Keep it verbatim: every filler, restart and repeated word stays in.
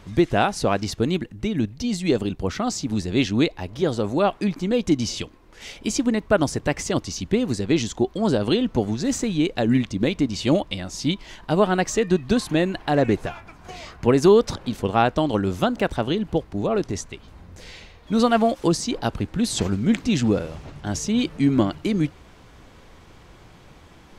bêta sera disponible dès le dix-huit avril prochain si vous avez joué à Gears of War Ultimate Edition. Et si vous n'êtes pas dans cet accès anticipé, vous avez jusqu'au onze avril pour vous essayer à l'Ultimate Edition et ainsi avoir un accès de deux semaines à la bêta. Pour les autres, il faudra attendre le vingt-quatre avril pour pouvoir le tester. Nous en avons aussi appris plus sur le multijoueur. Ainsi, humains et mutants